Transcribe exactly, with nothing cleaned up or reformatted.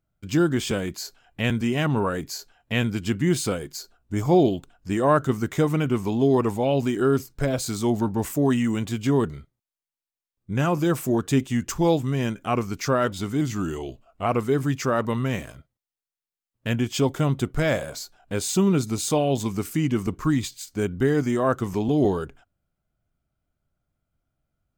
the Girgashites, and the Amorites, and the Jebusites. Behold, the ark of the covenant of the Lord of all the earth passes over before you into Jordan. Now therefore take you twelve men out of the tribes of Israel, out of every tribe a man. And it shall come to pass, as soon as the soles of the feet of the priests that bear the ark of the Lord